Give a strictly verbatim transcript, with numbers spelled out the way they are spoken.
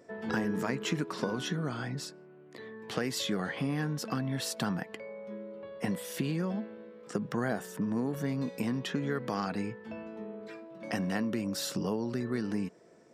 I invite you to close your eyes, place your hands on your stomach, and feel the breath moving into your body and then being slowly released.